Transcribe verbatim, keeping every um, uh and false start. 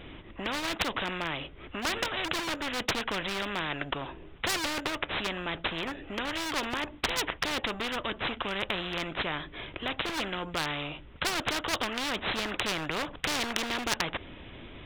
Nowacho kamae, mano e gima biro tieko riyo ma an-go. Ka ne odok chien matin, noringo matek kae to biro ochikore e yien cha, lakini nobaye. Ka ochako ong'iyo chien kendo, ka en gi namba achiel.